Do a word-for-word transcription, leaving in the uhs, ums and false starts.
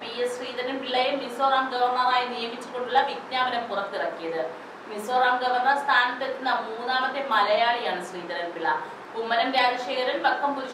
P S ശ്രീധരൻപിള്ളയെ Mizoram ഗവർണറായി നിയമിച്ചുകൊണ്ടുള്ള വിജ്ഞാപനം പുറത്തിറക്കിയത്. മിസോറാം ഗവർണർ സ്ഥാനത്തെത്തുന്ന മൂന്നാമത്തെ മലയാളിയാണ് ശ്രീധരൻപിള്ള. കുമ്മനം രാജശേഖരൻ, വക്കം